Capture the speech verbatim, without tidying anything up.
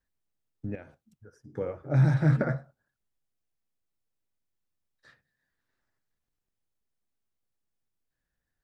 Ya, yo sí puedo.